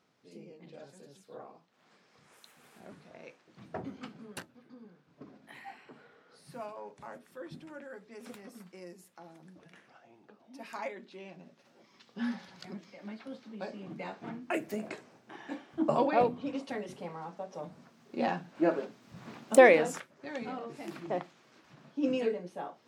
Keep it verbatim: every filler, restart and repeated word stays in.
and justice for all. Okay. So our first order of business is um, to hire Janet. Am I supposed to be seeing that one? I think. Oh, oh wait, oh. He just turned his camera off, that's all. Yeah. Yeah, but there he is. There he is. Oh, okay. Okay. He muted himself.